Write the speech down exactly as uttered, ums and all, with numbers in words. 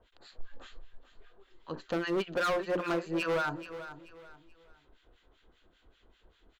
Установить браузер Mozilla.